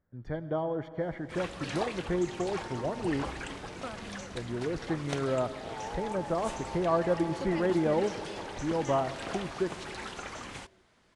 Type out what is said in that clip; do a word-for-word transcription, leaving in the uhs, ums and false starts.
And ten dollars cash or check to join the Page Force for one week. And you're listing your uh, payments off to K R W C Radio, P O Box two six